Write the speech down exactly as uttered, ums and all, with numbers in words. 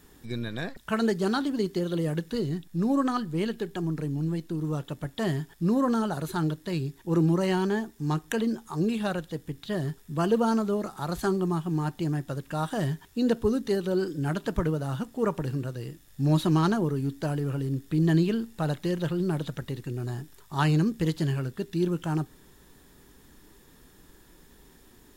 கடந்த ஜனாதிபதி தேர்தலை அடுத்து நூறு நாள் வேலை திட்டம் ஒன்றை முன்வைத்து உருவாக்கப்பட்ட நூறு நாள் அரசாங்கத்தை ஒரு முறையான மக்களின் அங்கீகாரத்தை பெற்ற வலுவானதோர் அரசாங்கமாக மாற்றியமைப்பதற்காக இந்த பொது தேர்தல் நடத்தப்படுவதாக கூறப்படுகின்றது. மோசமான ஒரு யுத்த அழிவுகளின் பின்னணியில் பல தேர்தல்கள் நடத்தப்பட்டிருக்கின்றன. ஆயினும் பிரச்சனைகளுக்கு தீர்வு காண